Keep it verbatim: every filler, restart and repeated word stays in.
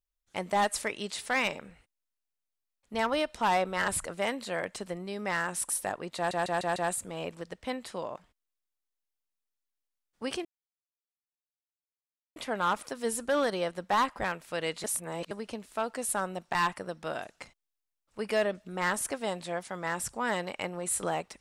and that's for each frame. Now we apply Mask Avenger to the new masks that we just, just, just made with the Pin tool. We can turn off the visibility of the background footage so we can focus on the back of the book. We go to Mask Avenger for Mask one and we select